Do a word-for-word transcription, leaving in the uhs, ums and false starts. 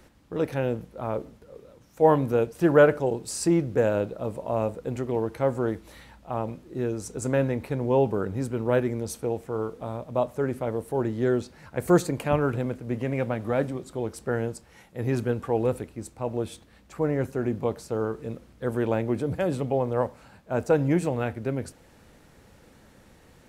really kind of uh, form the theoretical seedbed of, of integral recovery um, is, is a man named Ken Wilber, and he's been writing in this field for uh, about thirty-five or forty years. I first encountered him at the beginning of my graduate school experience, and he's been prolific. He's published twenty or thirty books that are in every language imaginable, and they're all, uh, it's unusual in academics.